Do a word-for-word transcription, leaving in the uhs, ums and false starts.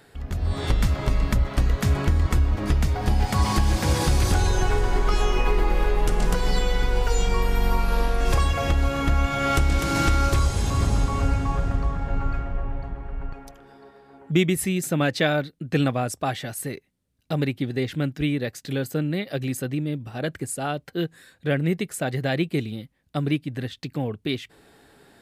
BBC समाचार दिलनवाज पाशा से। अमेरिकी विदेश मंत्री रेक्स टिलरसन ने अगली सदी में भारत के साथ रणनीतिक साझेदारी के लिए अमेरिकी दृष्टिकोण पेश